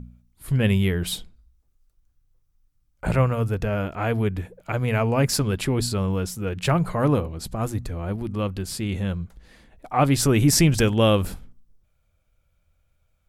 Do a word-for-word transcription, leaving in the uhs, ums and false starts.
for many years. I don't know that uh, I would. I mean, I like some of the choices on the list. The Giancarlo Esposito, I would love to see him. Obviously, he seems to love